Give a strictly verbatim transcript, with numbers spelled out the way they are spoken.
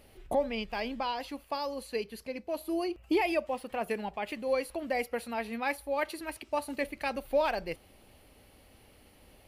Comenta aí embaixo, fala os feitos que ele possui, e aí eu posso trazer uma parte dois com dez personagens mais fortes, mas que possam ter ficado fora desse.